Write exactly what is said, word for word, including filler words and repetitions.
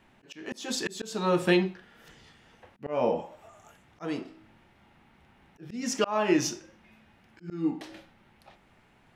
It's just, it's just another thing. Bro, I mean, these guys who